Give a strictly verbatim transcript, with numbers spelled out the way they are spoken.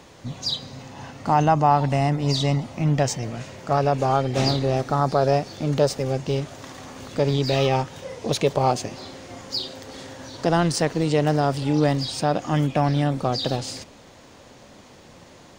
काला बाग dam is in Indus river. काला बाग dam जो है कहाँ पर है? इंडस रिवर के करीब है या उसके पास है। Current secretary general of UN sir Antonio Guterres.